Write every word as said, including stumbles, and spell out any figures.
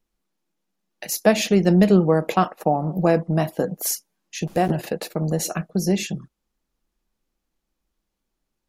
Especially the middleware platform webMethods should benefit from this acquisition.